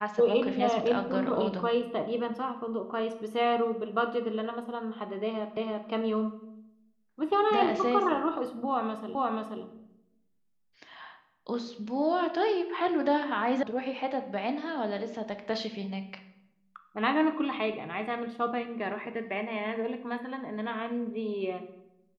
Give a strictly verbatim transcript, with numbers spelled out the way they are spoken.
حسب وايه ممكن في ال- ناس إيه بتأجر الفندق أوضة. الكويس تقريبا، صح؟ فندق كويس بسعره بالبادجت اللي انا مثلا محدداها بتاعها بكام يوم. بس انا ده يعني بفكر أساسي. اروح اسبوع مثلا، اسبوع مثلا. أسبوع طيب حلو. ده عايزة تروحي حتت بعينها ولا لسه هتكتشفي هناك؟ انا عايزه اعمل كل حاجه، انا عايزه اعمل شوبينج، اروح حتت بعينها. يعني عايزه اقول لك مثلا ان انا عندي